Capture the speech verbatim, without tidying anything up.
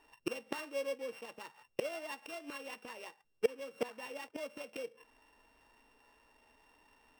Le pande robo shata. E yake mayataya. Robo shada yako seke.